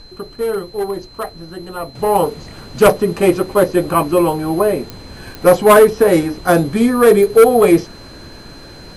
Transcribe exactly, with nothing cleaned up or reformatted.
Preparing, always practicing in advance, just in case a question comes along your way. That's why it says, and be ready always